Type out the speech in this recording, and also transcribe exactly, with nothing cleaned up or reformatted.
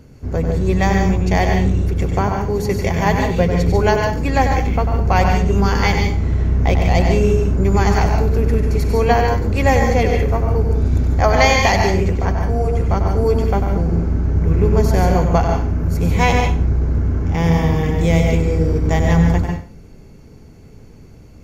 Pergilah mencari cucu paku setiap hari. Balik sekolah tu pergilah cucu paku. Pagi Jumaat, adik-adik Jumaat Sabtu tu cuti sekolah tu pergilah mencari cucu paku. Awak lain tak ada cucu paku, cucu paku, cucu paku. Dulu masa Robak sihat, uh, dia ada tanam